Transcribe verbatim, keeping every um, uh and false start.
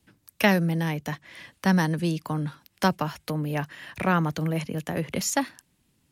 Käymme näitä tämän viikon tapahtumia Raamatun lehdiltä yhdessä